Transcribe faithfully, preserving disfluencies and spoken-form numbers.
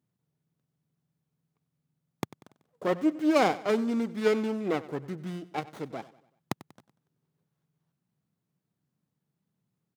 Kwadu bi a anyini bi anim na kwadu bi ateda.